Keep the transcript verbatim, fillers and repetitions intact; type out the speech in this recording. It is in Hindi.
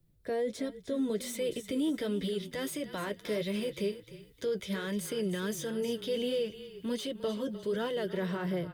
कल जब तुम मुझसे इतनी गंभीरता से बात कर रहे थे तो ध्यान से न सुनने के लिए मुझे बहुत बुरा लग रहा है।